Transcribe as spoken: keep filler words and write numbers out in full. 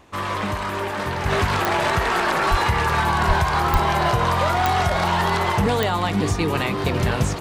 Really, all I can see when I came downstairs.